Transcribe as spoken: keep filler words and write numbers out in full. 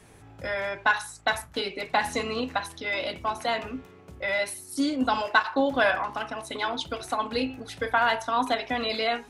euh, parce, parce qu'elle était passionnée, parce qu'elle pensait à nous. Euh, si dans mon parcours euh, en tant qu'enseignante, je peux ressembler ou je peux faire la différence avec un élève